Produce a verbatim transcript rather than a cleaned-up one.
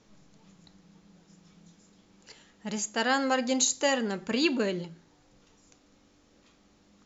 ресторан моргенштерна прибыль